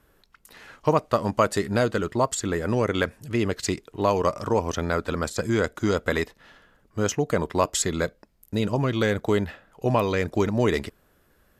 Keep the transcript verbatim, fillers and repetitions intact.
Hovatta on paitsi näytellyt lapsille ja nuorille, viimeksi Laura Ruohosen näytelmässä Yökyöpelit, myös lukenut lapsille niin omilleen kuin omalleen kuin muidenkin.